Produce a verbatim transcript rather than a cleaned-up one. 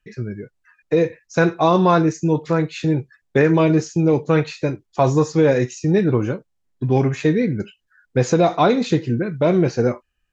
eğitim veriyor. E sen A mahallesinde oturan kişinin B mahallesinde oturan kişiden fazlası veya eksiği nedir hocam? Bu doğru bir şey değildir. Mesela aynı şekilde ben mesela